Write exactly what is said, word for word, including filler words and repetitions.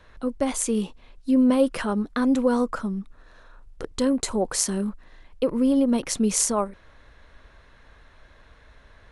"Oh, Bessie, you may come and welcome, but don't talk so. It really makes me sorry."